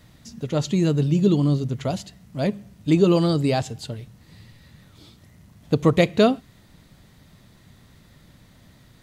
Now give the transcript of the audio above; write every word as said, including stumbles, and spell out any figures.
The trustees are the legal owners of the trust, right? Legal owner of the assets, sorry. The protector